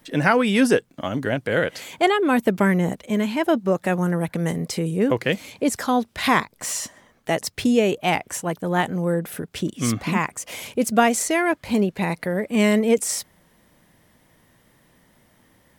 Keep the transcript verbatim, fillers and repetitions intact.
and how we use it. I'm Grant Barrett. And I'm Martha Barnett, and I have a book I want to recommend to you. Okay. It's called Pax. That's P A X, like the Latin word for peace, mm-hmm. Pax. It's by Sarah Pennypacker, and it's